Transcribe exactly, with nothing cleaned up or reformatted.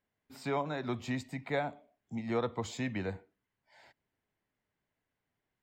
logistica migliore possibile.